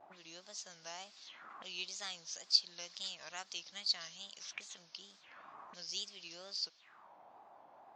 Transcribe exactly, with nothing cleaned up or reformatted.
video पसंद आए और ये डिज़ाइंस अच्छे लगें और आप देखना चाहें इस किस्म की मज़ीद वीडियोस